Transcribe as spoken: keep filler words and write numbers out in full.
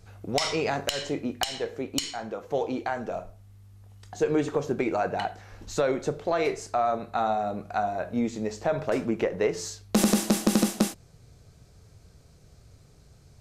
one E and a, two E and a, three E and a, four E and a. So it moves across the beat like that. So to play it um, um, uh, using this template, we get this.